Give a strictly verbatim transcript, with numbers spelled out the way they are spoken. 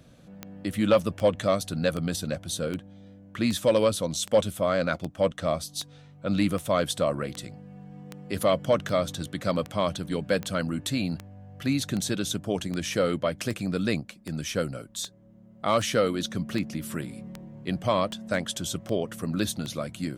If you love the podcast and never miss an episode, please follow us on Spotify and Apple Podcasts and leave a five-star rating. If our podcast has become a part of your bedtime routine, please consider supporting the show by clicking the link in the show notes. Our show is completely free, in part thanks to support from listeners like you.